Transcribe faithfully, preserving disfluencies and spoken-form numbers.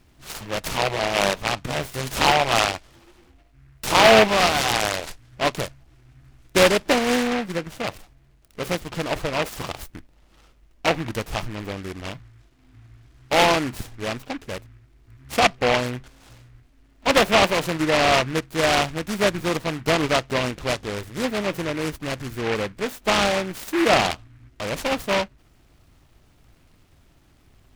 Der Zauberer, verpresst den Zauber. Zauber! Okay. Wieder geschafft. Das heißt, wir können aufhören auszurasten. Auch ein guter Tag in unserem Leben, ja? Und wir haben es komplett. Zaboing. Und das war's auch schon wieder mit der mit dieser Episode von Donald Duck Going Crackers. Wir sehen uns in der nächsten Episode. Bis dahin, see ya! Euer Surfer.